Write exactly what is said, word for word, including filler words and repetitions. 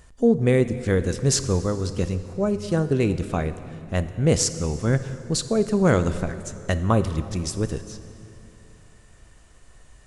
Old Mary declared that Miss Clover was getting quite young lady-fied, and Miss Clover was quite aware of the fact and mightily pleased with it.